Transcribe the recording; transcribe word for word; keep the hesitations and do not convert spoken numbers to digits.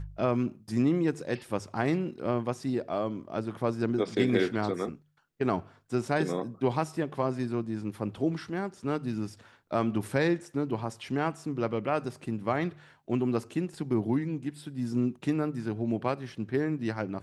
ähm, sie nehmen jetzt etwas ein, äh, was sie, ähm, also quasi damit gegen die Schmerzen. So, ne? Genau. Das heißt, genau. du hast ja quasi so diesen Phantomschmerz, ne, dieses, ähm, du fällst, ne, du hast Schmerzen, bla bla bla, das Kind weint und um das Kind zu beruhigen, gibst du diesen Kindern diese homöopathischen Pillen, die halt nach